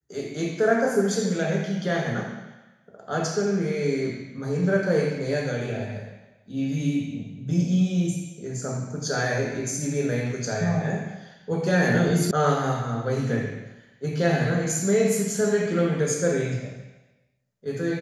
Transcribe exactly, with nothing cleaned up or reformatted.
ए एक तरह का सॉल्यूशन मिला है कि क्या है ना, आजकल ये महिंद्रा का एक नया गाड़ी आया है, ईवी बीई सब कुछ आया है, एक्सयूवी नाइन कुछ आया है। हाँ। वो क्या है ना इस हाँ, हाँ, हाँ, वही गाड़ी। ये क्या है ना, इसमें सिक्स हंड्रेड किलोमीटर्स का रेंज है। ये तो एक